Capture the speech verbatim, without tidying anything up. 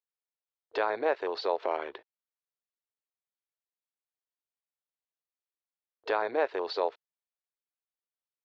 Dimethyl sulfide. Dimethyl sulfide.